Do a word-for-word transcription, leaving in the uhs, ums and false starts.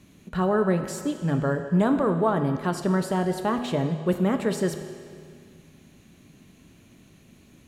Power ranks Sleep Number number one in customer satisfaction with mattresses.